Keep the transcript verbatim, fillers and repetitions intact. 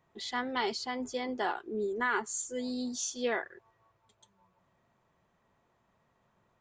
山脉山间的米纳斯伊希尔。